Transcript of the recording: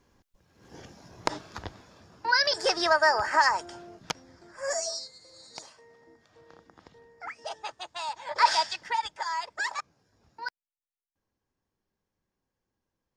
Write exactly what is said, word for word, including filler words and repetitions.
Let me give you a little hug. I got your credit card.